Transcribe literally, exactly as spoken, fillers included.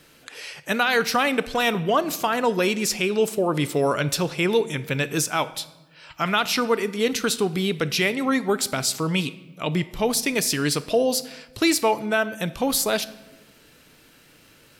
and I are trying to plan one final ladies Halo four v four until Halo Infinite is out. I'm not sure what the interest will be, but January works best for me. I'll be posting a series of polls. Please vote in them and post slash